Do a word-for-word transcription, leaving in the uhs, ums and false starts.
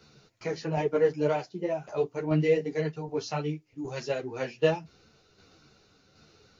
کەکسەلای بەرز لە ڕاستیدا ئەو پەروەندەیە دەگەرێتەوە بۆ ساڵی دوو هەزار و هەژدە